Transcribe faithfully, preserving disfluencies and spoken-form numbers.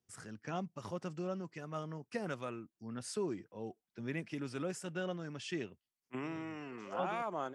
אז חלקם פחות עבדו לנו, כי אמרנו, כן, אבל הוא נשוי, או, אתם מבינים, כאילו זה לא יסדר לנו עם השיר. אה, מעניין.